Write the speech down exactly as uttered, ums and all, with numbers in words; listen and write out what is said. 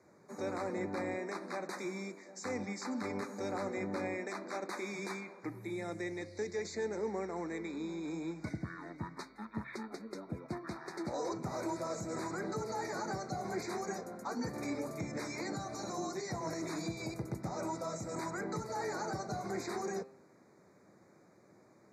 मित्राने बैन करती सहेली सुनी मित्राने बैन करती टुट्टियां दे नित जशन मनाउणे नी ओ दारू दा सरूर डोला यारां दा मशहूर अनटी मुट्टी दे ना बलोद आउणे नी दारू दा सरूर डोला यारां दा मशहूर।